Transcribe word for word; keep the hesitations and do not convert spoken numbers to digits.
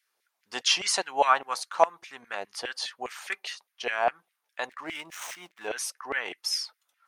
The cheese and wine was complemented with thick jam and green seedless grapes.